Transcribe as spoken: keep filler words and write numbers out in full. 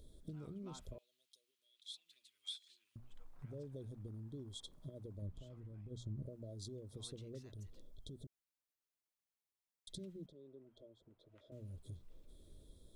In the English Parliament, though they had been induced, either by private ambition or by zeal for civil liberty, to still retained an attachment to the hierarchy.